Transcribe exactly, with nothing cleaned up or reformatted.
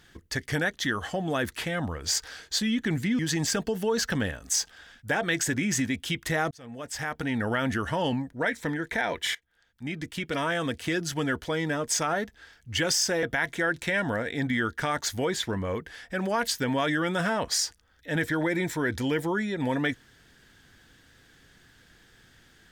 to connect to your HomeLife cameras so you can view using simple voice commands. That makes it easy to keep tabs on what's happening around your home right from your couch. Need to keep an eye on the kids when they're playing outside? Just say backyard camera into your Cox voice remote and watch them while you're in the house. And if you're waiting for a delivery and want to make